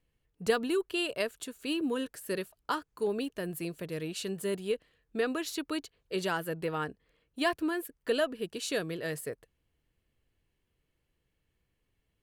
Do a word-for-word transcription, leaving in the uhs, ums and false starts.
W کے F چھُ فی مُلک صرف اکھ قومی تنظیٖم فیڈریشن ذٔریعہٕ ممبرشپٕچ اجازت دِوان یتھ منٛز کلب ہٮ۪کہِ شٲمِل ٲسِتھ۔